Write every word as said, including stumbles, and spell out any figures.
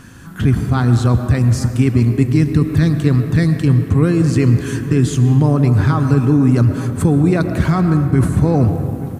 Sacrifice of thanksgiving. Begin to thank him, thank him, praise him this morning. Hallelujah. For we are coming before